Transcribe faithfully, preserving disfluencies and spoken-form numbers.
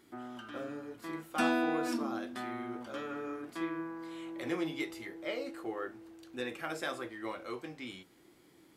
O two, five, four, slide to O two. And then when you get to your A chord, then it kind of sounds like you're going open D.